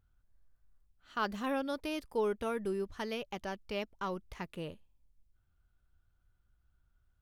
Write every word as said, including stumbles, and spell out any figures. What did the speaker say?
সাধাৰণতে ক'ৰ্টৰ দুয়োফালে এটা টেপ আউট থাকে।